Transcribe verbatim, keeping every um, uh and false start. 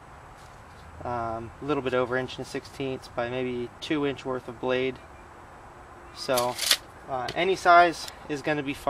um, a little bit over inch and sixteenths by maybe two inch worth of blade. So uh, any size is going to be fine.